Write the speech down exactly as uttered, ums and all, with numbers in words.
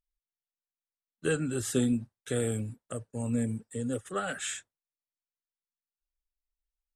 Then the thing came upon him in a flash.